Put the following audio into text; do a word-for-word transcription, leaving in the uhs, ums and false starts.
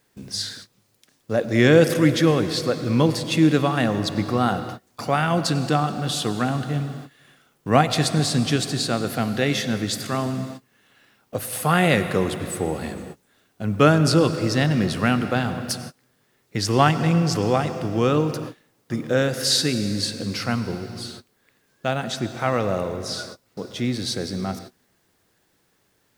Let the earth rejoice, let the multitude of isles be glad. Clouds and darkness surround him. Righteousness and justice are the foundation of his throne. A fire goes before him and burns up his enemies round about. His lightnings light the world. The earth sees and trembles. That actually parallels what Jesus says in Matthew.